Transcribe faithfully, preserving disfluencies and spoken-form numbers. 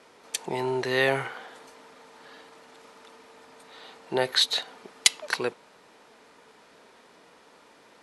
in there. Next, clip